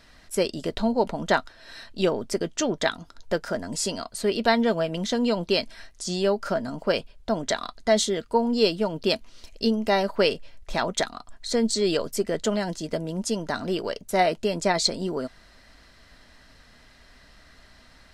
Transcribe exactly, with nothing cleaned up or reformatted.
这一个通货膨胀有这个助涨的可能性哦，所以一般认为民生用电极有可能会动涨哦，但是工业用电应该会调涨哦，甚至有这个重量级的民进党立委在电价审议委员